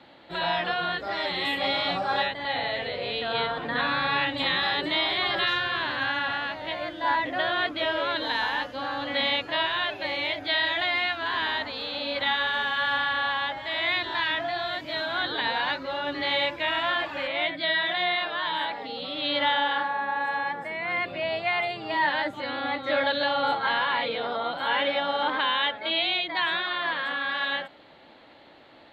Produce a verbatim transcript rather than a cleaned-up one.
चुड़लो आयो आयो हाथी दांत